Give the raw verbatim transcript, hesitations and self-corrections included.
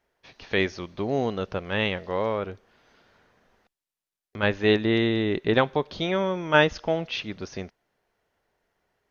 que fez o Duna também agora. Mas ele, ele é um pouquinho mais contido, assim.